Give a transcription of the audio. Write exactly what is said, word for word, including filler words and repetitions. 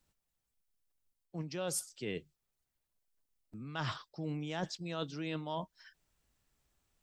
اونجاست که محکومیت میاد روی ما